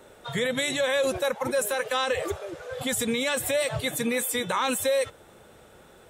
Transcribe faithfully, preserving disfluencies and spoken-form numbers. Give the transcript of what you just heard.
फिर भी जो है उत्तर प्रदेश सरकार किस नियत से, किस सिद्धांत से